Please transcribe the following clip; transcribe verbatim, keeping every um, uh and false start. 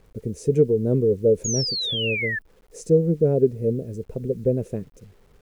A considerable number of low fanatics, however, still regarded him as a public benefactor,